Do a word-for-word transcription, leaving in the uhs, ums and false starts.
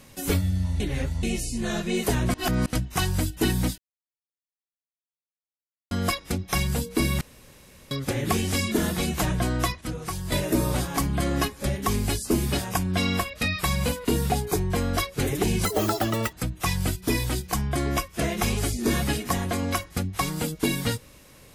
Feliz Navidad. Feliz Navidad. Prospero año, felicidad. Feliz Feliz Navidad.